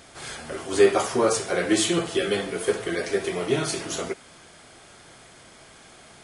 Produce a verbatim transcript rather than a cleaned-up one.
Alors vous avez parfois, c'est pas la blessure qui amène le fait que l'athlète est moins bien, c'est tout simplement